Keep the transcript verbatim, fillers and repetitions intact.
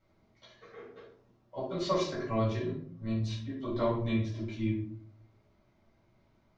Open source technology means people don't need to keep